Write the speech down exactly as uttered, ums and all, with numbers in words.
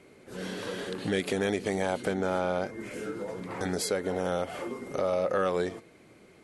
making anything happen uh, in the second half uh, early.